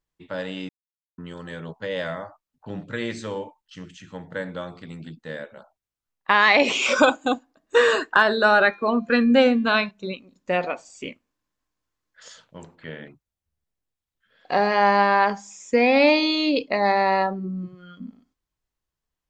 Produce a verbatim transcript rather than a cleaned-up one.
paesi dell'Unione Europea, compreso, ci, ci comprendo anche l'Inghilterra. Ah, ecco. Allora, comprendendo anche l'Inghilterra, sì. Ok. Eh, sei ehm,